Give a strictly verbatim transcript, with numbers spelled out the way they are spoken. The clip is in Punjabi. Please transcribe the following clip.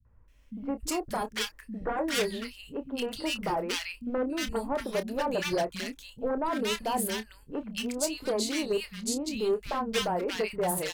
ਜਿੱਥੋਂ ਤੱਕ ਗੱਲ ਰਹੀ ਇੱਕ ਲੇਖਕ ਬਾਰੇ, ਮੈਨੂੰ ਬਹੁਤ ਵਧੀਆ ਲੱਗਿਆ ਕਿ ਉਹਨਾਂ ਨੇ ਸਾਨੂੰ ਇੱਕ ਜੀਵਨ ਸ਼ੈਲੀ ਵਿੱਚ ਜੀਣ ਦੇ ਢੰਗ ਬਾਰੇ ਦੱਸਿਆ ਹੈ।